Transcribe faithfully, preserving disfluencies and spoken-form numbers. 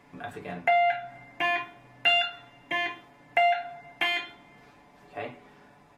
F again. Okay,